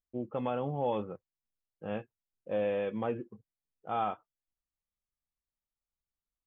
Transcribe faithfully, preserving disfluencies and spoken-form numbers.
o camarão rosa, né? É, mas, ah,